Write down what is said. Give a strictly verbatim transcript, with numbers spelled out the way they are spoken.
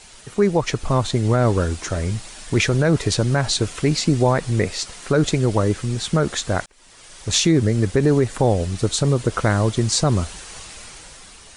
If we watch a passing railroad train, we shall notice a mass of fleecy white mist floating away from the smokestack, assuming the billowy forms of some of the clouds in summer.